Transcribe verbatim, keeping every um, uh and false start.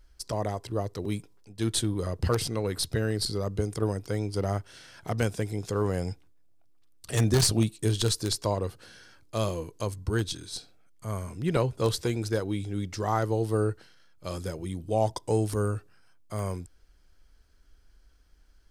thought out throughout the week due to uh, personal experiences that I've been through and things that I, I've been thinking through. And, and this week is just this thought of, of, of bridges. Um, you know, those things that we, we drive over, uh, that we walk over, um,